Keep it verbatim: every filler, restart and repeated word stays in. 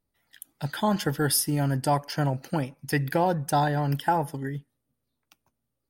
A controversy on a doctrinal point: Did God die on Calvary?